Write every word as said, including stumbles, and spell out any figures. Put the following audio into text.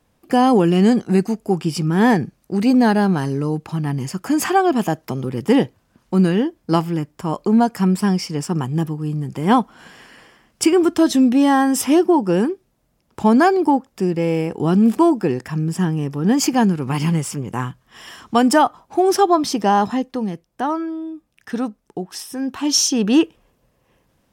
가 원래는 외국곡이지만 우리나라 말로 번안해서 큰 사랑을 받았던 노래들 오늘 러브레터 음악 감상실에서 만나보고 있는데요. 지금부터 준비한 세 곡은 번안곡들의 원곡을 감상해보는 시간으로 마련했습니다. 먼저 홍서범 씨가 활동했던 그룹 옥슨 팔십이